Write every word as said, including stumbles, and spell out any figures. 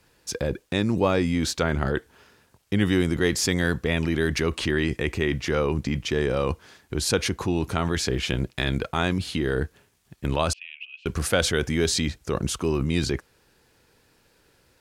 at N Y U Steinhardt, interviewing the great singer, band leader, Joe Keery, a k a. Joe, D J O. It was such a cool conversation. And I'm here in Los Angeles, a professor at the U S C Thornton School of Music.